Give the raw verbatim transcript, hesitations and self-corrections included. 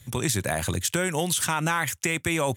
Hoe is het eigenlijk? Steun ons, ga naar t p o